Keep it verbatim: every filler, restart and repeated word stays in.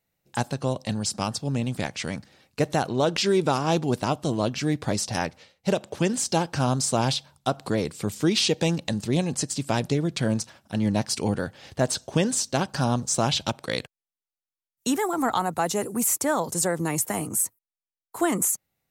ethical, and responsible manufacturing. Get that luxury vibe without the luxury price tag. Hit up quince.com slash upgrade for free shipping and three sixty-five day returns on your next order. That's quince.com slash upgrade. Even when we're on a budget, we still deserve nice things. Quince